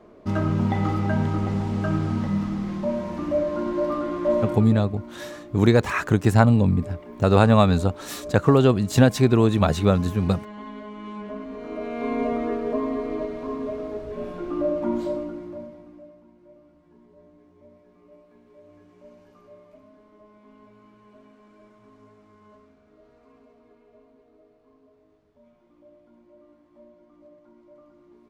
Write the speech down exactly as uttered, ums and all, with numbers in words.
고민하고 우리가 다 그렇게 사는 겁니다. 나도 환영하면서 자 클로즈업 지나치게 들어오지 마시기 바랍니다. 좀